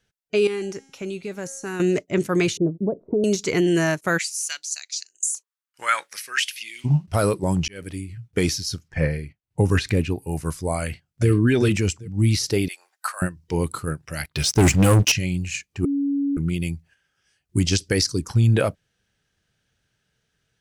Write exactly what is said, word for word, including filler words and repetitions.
And can you give us some information of what changed in the first subsections? Well, the first few, pilot longevity, basis of pay, overschedule, overfly, they're really just restating current book, current practice. There's no change to it, meaning we just basically cleaned up